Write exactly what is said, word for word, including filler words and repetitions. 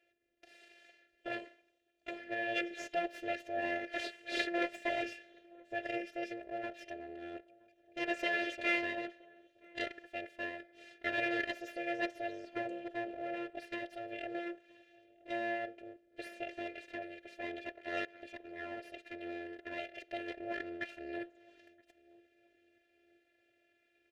Stopflicht wird, schnupfig, von richtigen Urlaubsstimmung. Ja, das höre ich gerne. Ja, auf jeden Fall. Aber dann ist es, wie gesagt, so dieses Home-Urlaub ist halt so wie immer. Äh, du bist viel dran, ich kann nicht beschweren, ich hab einen Garten, ich hab ein Haus, ich kann nur, aber ich bin halt nur am Machen, ne?